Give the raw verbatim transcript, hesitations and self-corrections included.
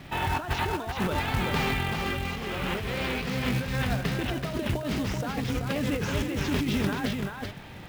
Que tal depois do saque, exercício de ginástica?